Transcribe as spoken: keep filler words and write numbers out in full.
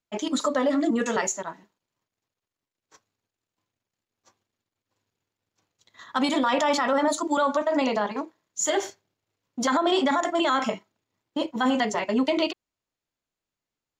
कि उसको पहले हमने न्यूट्रलाइज करा है। अब ये जो लाइट आई शैडो है मैं उसको पूरा ऊपर तक नहीं ले जा रही हूँ, सिर्फ जहां मेरी जहां तक मेरी आंख है ये वहीं तक जाएगा। You can take